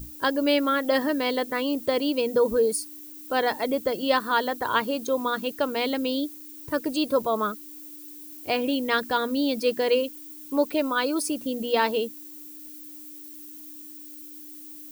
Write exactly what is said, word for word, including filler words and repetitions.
अॻु में मां ॾह मैल ताईं तरी वेंदो हुयुसि, पर अॼु त इहा हालत आहे जो मां हिक मैल में ई थकिजी थो पवां। अहिड़ी नाकामीअ जे करे मूंखे मायूसी थींदी आहे।